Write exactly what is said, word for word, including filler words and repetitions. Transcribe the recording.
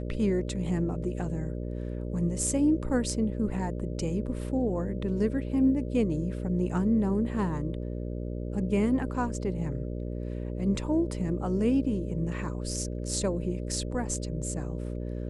appeared to him of the other, when the same person who had the day before delivered him the guinea from the unknown hand again accosted him, and told him a lady in the house, so he expressed himself,